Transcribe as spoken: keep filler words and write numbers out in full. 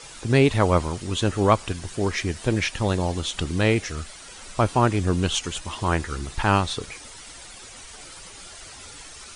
The maid, however, was interrupted before she had finished telling all this to the Major by finding her mistress behind her in the passage.